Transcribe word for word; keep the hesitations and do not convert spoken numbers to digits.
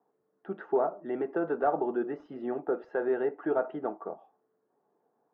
Toutefois, les méthodes d'arbre de décision peuvent s'avérer plus rapides encore.